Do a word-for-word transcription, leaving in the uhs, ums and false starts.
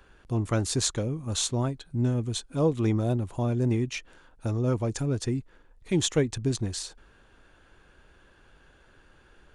Don Francisco, a slight, nervous, elderly man of high lineage and low vitality, came straight to business.